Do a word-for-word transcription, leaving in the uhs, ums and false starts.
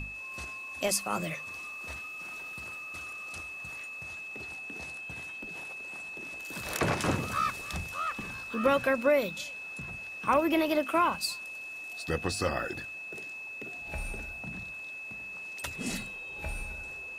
Yes, Father. He broke our bridge. How are we gonna get across? Step aside.